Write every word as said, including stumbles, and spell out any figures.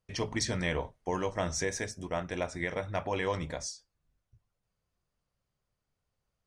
Hecho prisionero por los franceses durante las guerras napoleónicas.